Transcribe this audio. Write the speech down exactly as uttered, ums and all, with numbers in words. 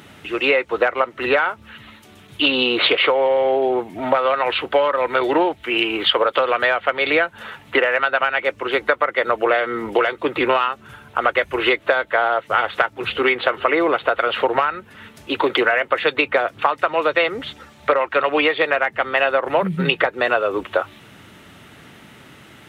majoria i poder-la ampliar, i si això me dona el suport al meu grup i sobretot la meva família, tirarem endavant aquest projecte perquè no volem, volem continuar amb aquest projecte que està construint Sant Feliu, l'està transformant i continuarem. Per això et dic que falta molt de temps, però el que no vull és generar cap mena de rumor ni cap mena de dubte.